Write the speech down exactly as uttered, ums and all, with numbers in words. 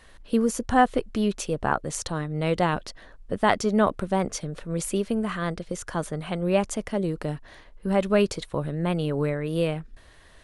He was a perfect beauty about this time, no doubt, but that did not prevent him from receiving the hand of his cousin Henrietta Kaluga, who had waited for him many a weary year.